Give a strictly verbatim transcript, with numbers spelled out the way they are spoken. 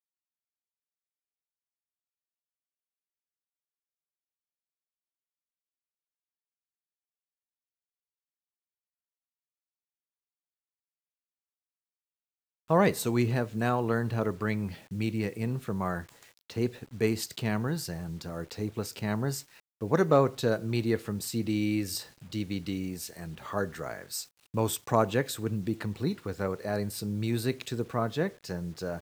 All right, so we have now learned how to bring media in from our tape-based cameras and our tapeless cameras. But what about uh, media from C Ds, D V Ds, and hard drives? Most projects wouldn't be complete without adding some music to the project, and uh,